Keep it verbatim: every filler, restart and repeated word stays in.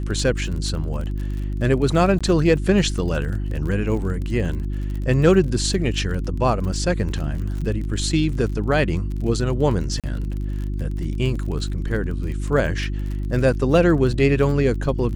perception somewhat, and it was not until he had finished the letter and read it over again, and noted the signature at the bottom a second time, that he perceived that the writing was in a woman's hand, that the ink was comparatively fresh, and that the letter was dated only a couple of